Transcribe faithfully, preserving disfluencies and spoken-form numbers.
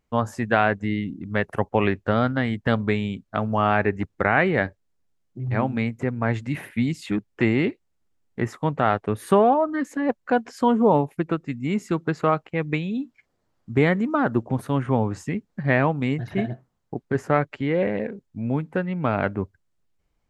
uma cidade metropolitana e também a uma área de praia, Uhum. realmente é mais difícil ter esse contato. Só nessa época de São João, feito eu te disse, o pessoal aqui é bem, bem animado com São João, sim? Realmente o pessoal aqui é muito animado.